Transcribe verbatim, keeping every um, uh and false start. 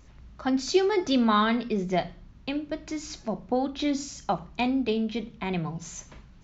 Consumer demand is the impetus for poachers of endangered animals